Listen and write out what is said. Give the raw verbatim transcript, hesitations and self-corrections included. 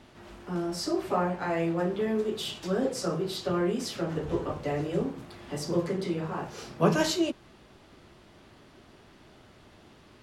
Uh, so far, I wonder which words or which stories from the book of Daniel has spoken to your heart. 私に